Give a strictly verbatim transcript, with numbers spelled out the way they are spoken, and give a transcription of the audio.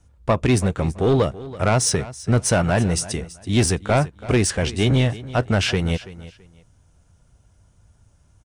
по признакам пола, расы, национальности, языка, происхождения, отношения.